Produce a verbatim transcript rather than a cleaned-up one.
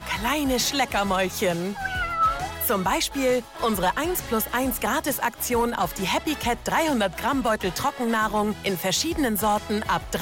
Kleine Schleckermäulchen. Zum Beispiel unsere eins plus eins Gratis-Aktion auf die Happy Cat dreihundert Gramm Beutel Trockennahrung in verschiedenen Sorten ab